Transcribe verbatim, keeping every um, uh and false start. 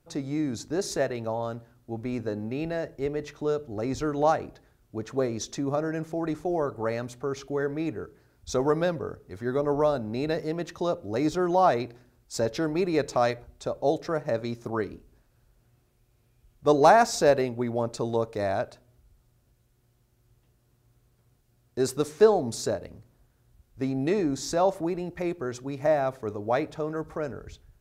to use this setting on will be the Nina Image Clip Laser Light, which weighs two hundred forty-four grams per square meter. So remember, if you're going to run Nina Image Clip Laser Light, set your media type to Ultra Heavy three. The last setting we want to look at is the film setting. The new self-weeding papers we have for the white toner printers.